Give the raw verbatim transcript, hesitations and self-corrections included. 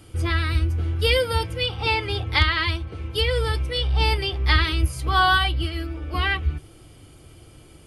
Times you looked me in the eye, you looked me in the eye and swore you